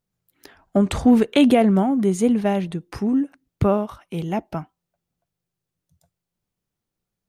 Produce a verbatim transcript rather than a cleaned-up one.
On trouve également des élevages de poules, porcs et lapins.